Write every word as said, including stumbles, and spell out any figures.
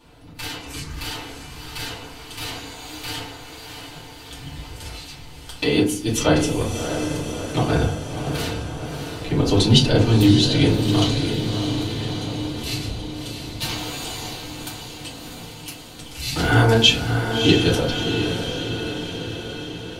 Jetzt, jetzt reicht's aber. Noch eine. Okay, man sollte nicht einfach in die Wüste gehen. Ah, Mensch. Hier, jetzt halt.